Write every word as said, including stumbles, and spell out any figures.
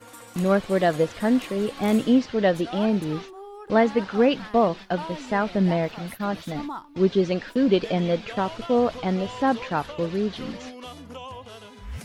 Northward of this country and eastward of the Andes lies the great bulk of the South American continent, which is included in the tropical and the subtropical regions.